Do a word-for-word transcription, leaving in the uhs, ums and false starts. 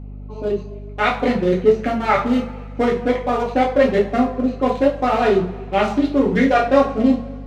Vocês aprenderem que esse canal aqui foi feito para você aprender. Então, por isso que você fala aí. Assista o vídeo até o fim.